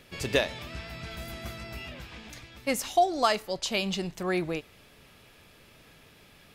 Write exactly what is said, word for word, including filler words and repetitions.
today. His whole life will change in three weeks.